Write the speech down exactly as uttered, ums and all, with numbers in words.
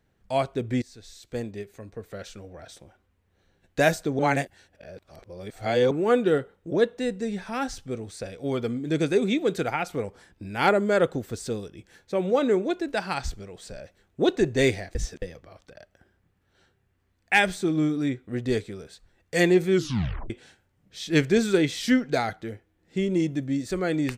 ought to be suspended from professional wrestling. That's the one. I wonder, what did the hospital say? Or the because they, he went to the hospital, not a medical facility. So I'm wondering, what did the hospital say? What did they have to say about that? Absolutely ridiculous. And if it's if this is a shoot doctor, he need to be somebody needs